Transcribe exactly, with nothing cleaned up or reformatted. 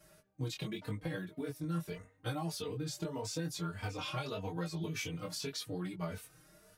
which can be compared with nothing. And also, this thermal sensor has a high-level resolution of six forty by